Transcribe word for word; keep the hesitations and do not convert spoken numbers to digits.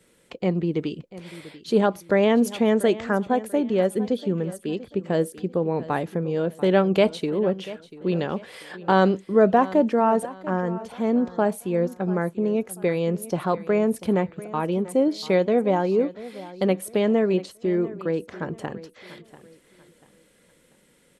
and B two B. She helps brands translate complex ideas into human speak because people won't buy from you if they don't get you, which we know. Um, Rebecca draws on ten plus years of marketing experience to help brands connect with audiences, share their value, and expand their reach through great content.